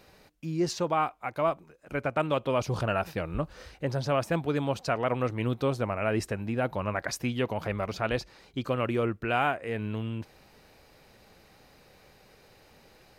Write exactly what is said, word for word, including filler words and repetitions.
y eso va acaba retratando a toda su generación, ¿no? En San Sebastián pudimos charlar unos minutos de manera distendida con Ana Castillo, con Jaime Rosales y con Oriol Pla en un